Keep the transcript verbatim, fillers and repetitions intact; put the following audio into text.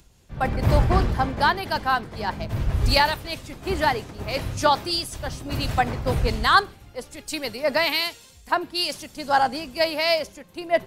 पंडितों को धमकाने का काम किया है। टीआरएफ ने एक चिट्ठी जारी की है। चौंतीस कश्मीरी पंडितों के नाम इस चिट्ठी में दिए गए हैं। धमकी इस चिट्ठी द्वारा दी गई है। इस चिट्ठी में